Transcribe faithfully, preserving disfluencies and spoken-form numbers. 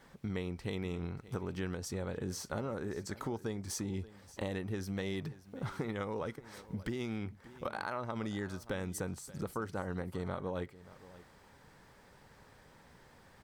maintaining the legitimacy of it is, I don't know, it's a cool thing to see, and it has made, you know, like being, I don't know how many years it's been since the first Iron Man came out, but like